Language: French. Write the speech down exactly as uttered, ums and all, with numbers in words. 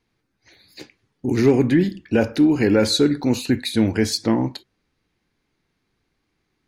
Aujourd'hui, la tour est la seule construction restante.